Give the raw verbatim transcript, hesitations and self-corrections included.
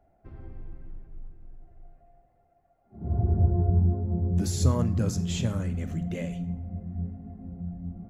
The sun doesn't shine every day.